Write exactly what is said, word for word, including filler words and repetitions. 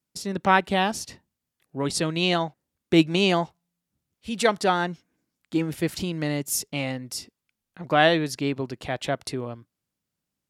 listening to the podcast, Royce O'Neal, Big Meal, he jumped on, gave me fifteen minutes, and I'm glad I was able to catch up to him.